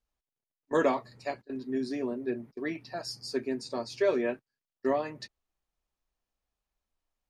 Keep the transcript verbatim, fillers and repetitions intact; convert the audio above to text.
Murdoch captained New Zealand in three Tests against Australia, drawing two.